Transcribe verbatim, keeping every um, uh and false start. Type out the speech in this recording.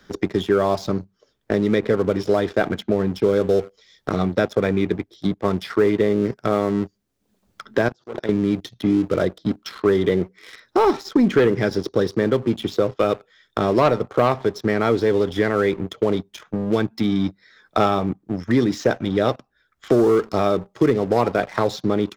It's because you're awesome and you make everybody's life that much more enjoyable. Um, that's what I need to be, keep on trading. Um, that's what I need to do, but I keep trading. Oh, swing trading has its place, man. Don't beat yourself up. Uh, a lot of the profits, man, I was able to generate in twenty twenty um, really set me up for uh, putting a lot of that house money